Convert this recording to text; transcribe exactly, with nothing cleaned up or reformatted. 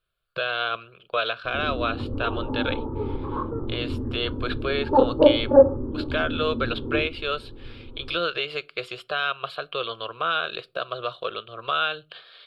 hasta Guadalajara o hasta Monterrey. Este, pues puedes como que buscarlo, ver los precios, incluso te dice que si está más alto de lo normal, está más bajo de lo normal,